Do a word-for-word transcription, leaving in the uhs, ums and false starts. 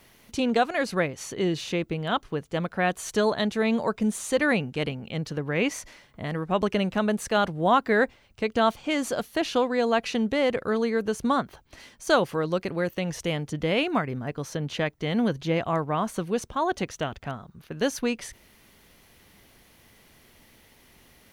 Teen governor's race is shaping up, with Democrats still entering or considering getting into the race. And Republican incumbent Scott Walker kicked off his official re-election bid earlier this month. So for a look at where things stand today, Marty Michelson checked in with J R Ross of Wispolitics dot com for this week's